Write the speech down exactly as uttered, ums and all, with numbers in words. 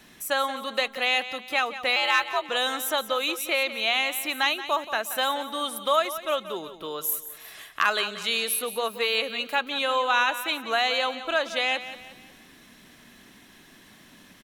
do decreto que altera a cobrança do I C M S na importação dos dois produtos. Além disso, o governo encaminhou à Assembleia um projeto